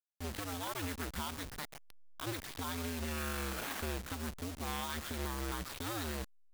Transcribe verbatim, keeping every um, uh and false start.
for a lot of different topics. I'm excited uh, to cover football. Actually, my son